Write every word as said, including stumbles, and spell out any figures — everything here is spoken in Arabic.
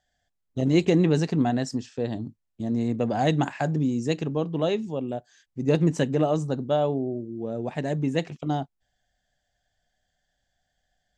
يعني ايه كأني بذاكر مع ناس؟ مش فاهم. يعني ببقى قاعد مع حد بيذاكر برضه لايف، ولا فيديوهات متسجلة قصدك بقى، وواحد قاعد بيذاكر فانا؟